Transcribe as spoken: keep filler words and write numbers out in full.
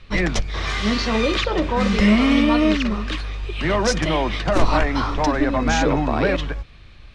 Non sono visto ricordi di The original terrifying story of a man who lived